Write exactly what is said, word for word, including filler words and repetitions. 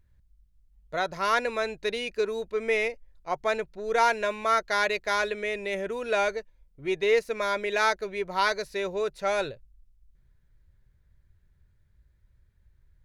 प्रधानमन्त्रीक रूपमे अपन पूरा नम्मा कार्यकालमे नेहरू लग विदेश मामिलाक विभाग सेहो छल।